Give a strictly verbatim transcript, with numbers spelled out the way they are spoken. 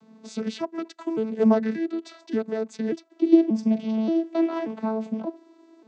Also ich habe mit Kunden immer geredet, die hat mir erzählt, die geben es mir gerne beim Einkaufen.